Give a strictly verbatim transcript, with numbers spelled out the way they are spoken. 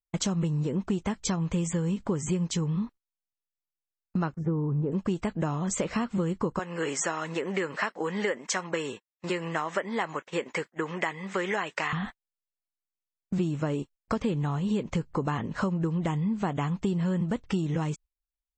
cho mình những quy tắc trong thế giới của riêng chúng. Mặc dù những quy tắc đó sẽ khác với của con người do những đường khác uốn lượn trong bể, nhưng nó vẫn là một hiện thực đúng đắn với loài cá. Vì vậy, có thể nói hiện thực của bạn không đúng đắn và đáng tin hơn bất kỳ loài